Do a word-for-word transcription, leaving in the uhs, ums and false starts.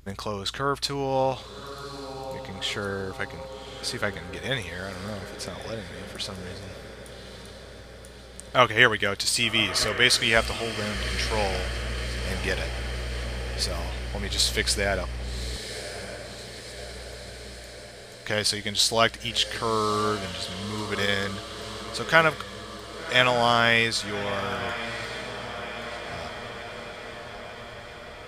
Then close curve tool. Making sure if I can see if I can get in here. I don't know if it's not letting me for some reason. Okay, here we go to C V. So basically, you have to hold in control and get it. So let me just fix that up. Okay, so you can just select each curve and just move it in. So kind of analyze your